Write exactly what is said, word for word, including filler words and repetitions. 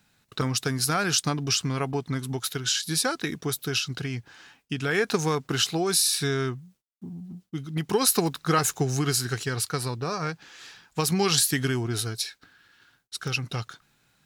потому что они знали, что надо будет работать на Xbox триста шестьдесят и PlayStation три. И для этого пришлось не просто вот графику вырезать, как я рассказал, да, а возможности игры урезать, скажем так.